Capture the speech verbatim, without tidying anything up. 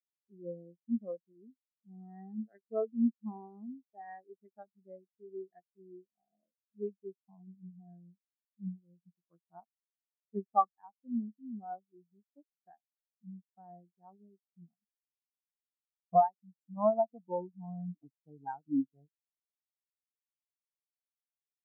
with some poetry. And our closing poem that we picked out today, Julie actually uh, reads this poem in her in her relationship workshop. It's called After Making Love, Resist with Sex, and it's by Galway Kino. Or I can snore like a bullhorn or play loud music.